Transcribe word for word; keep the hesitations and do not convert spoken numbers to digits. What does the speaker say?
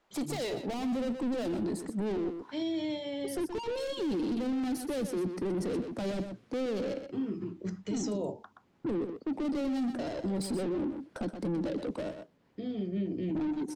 ちっちゃいワンブロックぐらいなんですけど、えー、そこにいろんなスパイス売ってる店がいっぱいあって、うん、売ってそう、うん、そこでなんか面白いの買ってみたりとか、うんうんうん、